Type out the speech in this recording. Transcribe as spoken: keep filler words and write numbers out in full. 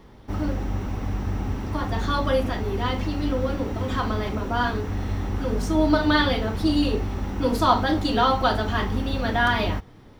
คือกว่าจะเข้าบริษัทนี้ได้พี่ไม่รู้ว่าหนูต้องทำอะไรมาบ้างหนูสู้มากๆเลยนะพี่หนูสอบตั้งกี่รอบกว่าจะผ่านที่นี่มาได้อะ